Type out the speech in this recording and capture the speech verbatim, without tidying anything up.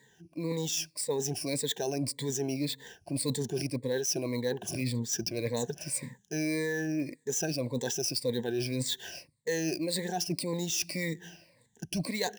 num nicho que são as influencers, que além de tuas amigas, começou tudo com a Rita Pereira, se eu não me engano, corrija-me se eu estiver errado. Uh, eu sei, já me contaste essa história várias vezes, uh, mas agarraste aqui um nicho que tu criaste,